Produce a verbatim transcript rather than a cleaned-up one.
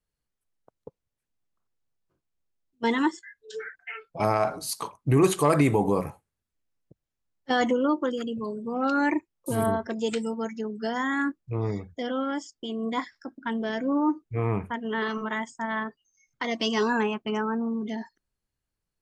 Mana Mas? Eh, sek- dulu sekolah di Bogor. Eh, dulu kuliah di Bogor, Hmm. ke- kerja di Bogor juga, Hmm. terus pindah ke Pekanbaru Hmm. karena merasa ada pegangan lah ya, pegangan udah